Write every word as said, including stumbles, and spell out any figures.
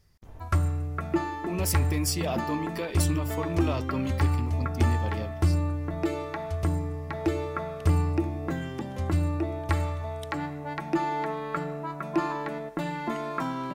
Una sentencia atómica es una fórmula atómica que no contiene variables.